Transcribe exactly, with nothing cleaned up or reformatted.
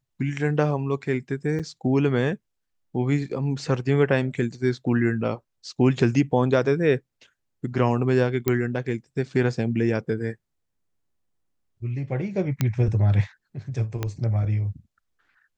गिल्ली डंडा हम लोग खेलते थे स्कूल में। वो भी हम सर्दियों के टाइम खेलते थे स्कूल डंडा। स्कूल जल्दी पहुंच जाते थे, फिर ग्राउंड में जाके गिल्ली डंडा खेलते थे, फिर असेंबली जाते थे। गुल्ली पड़ी कभी पीठ पे तुम्हारे जब दोस्त ने मारी हो?